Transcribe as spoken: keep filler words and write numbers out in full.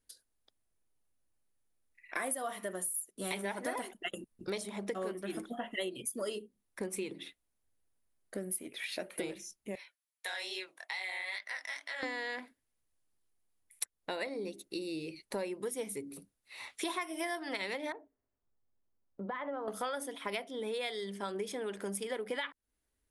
عايزه واحده بس، يعني عايزه بنحطها تحت واحده. العين. ماشي، بحط او الكونسيلر. بنحطها تحت العين، اسمه ايه؟ كونسيلر. كونسيلر، شطور. ماشي. طيب آه آه آه. آه. اقول لك ايه؟ طيب بصي يا ستي، في حاجه كده بنعملها بعد ما بنخلص الحاجات اللي هي الفاونديشن والكونسيلر وكده.